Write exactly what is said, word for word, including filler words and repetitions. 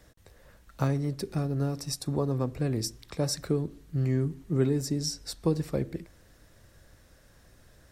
I need to add an artist to one of my playlists. Classical, new, releases, Spotify pick.